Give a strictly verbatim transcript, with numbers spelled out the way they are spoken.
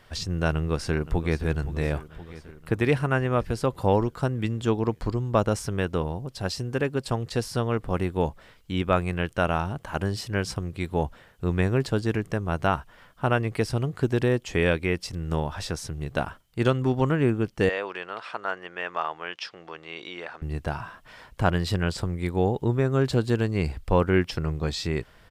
하신다는 것을 보게 되는데요. 그들이 하나님 앞에서 거룩한 민족으로 부름받았음에도 자신들의 그 정체성을 버리고 이방인을 따라 다른 신을 섬기고 음행을 저지를 때마다 하나님께서는 그들의 죄악에 진노하셨습니다. 이런 부분을 읽을 때 우리는 하나님의 마음을 충분히 이해합니다. 다른 신을 섬기고 음행을 저지르니 벌을 주는 것이